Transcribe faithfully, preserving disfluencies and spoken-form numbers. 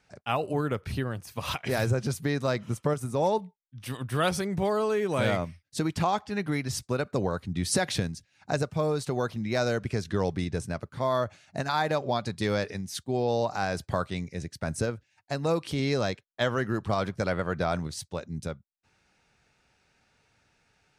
outward appearance vibe. Yeah, does that just mean like this person's old? D- dressing poorly? Like yeah. So we talked and agreed to split up the work and do sections as opposed to working together because girl B doesn't have a car and I don't want to do it in school as parking is expensive. And low key, like every group project that I've ever done, we've split into